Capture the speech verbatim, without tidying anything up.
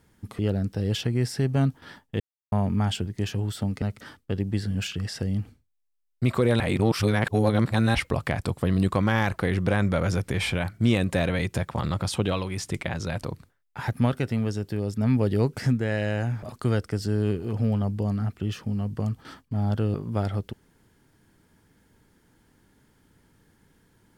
jelent teljes egészében, a második és a huszonkettőnek pedig bizonyos részein. Mikor jelen írósorák, óvagamkennás plakátok, vagy mondjuk a márka és brand bevezetésre milyen terveitek vannak, azt hogyan logisztikázzátok? Hát marketingvezető az nem vagyok, de a következő hónapban, április hónapban már várható.